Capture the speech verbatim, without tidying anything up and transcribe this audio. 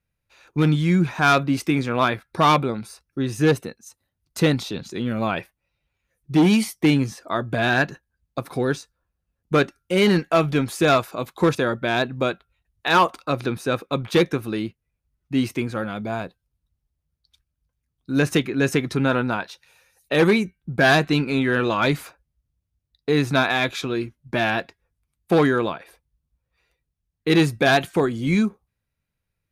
When you have these things in your life, problems, resistance, tensions in your life, these things are bad, of course, but in and of themselves, of course they are bad, but out of themselves, objectively, these things are not bad. Let's take it, let's take it to another notch. Every bad thing in your life is not actually bad for your life. It is bad for you